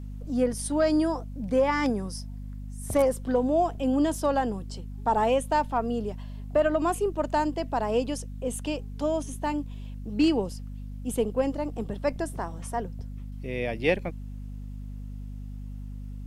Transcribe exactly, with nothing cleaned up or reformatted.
y el sueño de años se desplomó en una sola noche para esta familia. Pero lo más importante para ellos es que todos están vivos y se encuentran en perfecto estado de salud. Eh, ayer